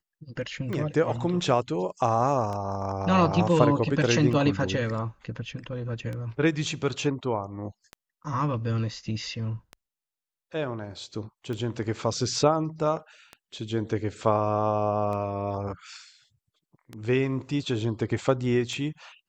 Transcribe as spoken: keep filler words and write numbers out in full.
In percentuale Niente, ho quanto? cominciato No, no, a fare tipo che copy trading percentuali con lui. faceva? Che percentuali faceva? tredici per cento annuo. Ah, vabbè, onestissimo. È onesto. C'è gente che fa sessanta, c'è gente che fa venti, c'è gente che fa dieci.